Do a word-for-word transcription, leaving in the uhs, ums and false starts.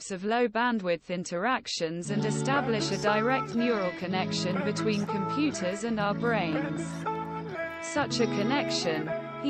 types of low-bandwidth interactions and establish a direct neural connection between computers and our brains. Such a connection, he